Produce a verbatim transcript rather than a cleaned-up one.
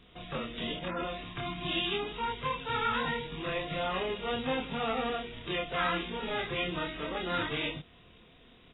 मैं जाऊं बना था ये काम सुना दे मत बना दे।